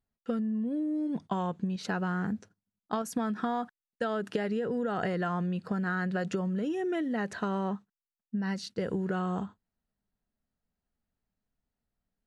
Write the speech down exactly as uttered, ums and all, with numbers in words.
چون موم آب می شوند. آسمان ها دادگری او را اعلام می کنند و جمله ملت ها مجد او را.